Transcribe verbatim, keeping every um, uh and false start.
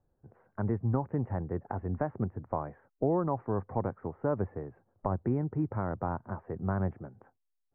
and is not intended as investment advice or an offer of products or services by B N P Paribas Asset Management.